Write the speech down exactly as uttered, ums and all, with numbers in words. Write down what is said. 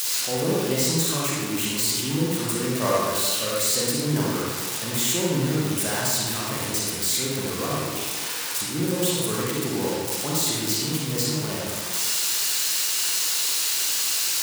Although Edison's contributions to human comfort and progress are extensive in number and extraordinarily vast and comprehensive in scope and variety, the universal verdict of the world points to his incandescent lamp